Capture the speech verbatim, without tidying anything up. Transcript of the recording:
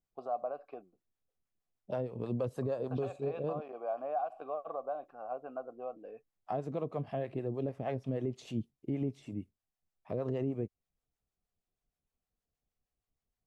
خزعبلات كده. ايوه بس جا... انت بس شايف ايه إيه؟ طيب؟ يعني ايه عايز تجرب يعني الحاجات النادر دي ولا ايه؟ عايز اجرب كام حاجه كده. بيقول لك في حاجه اسمها ليتشي. ايه ليتشي دي؟ حاجات غريبه.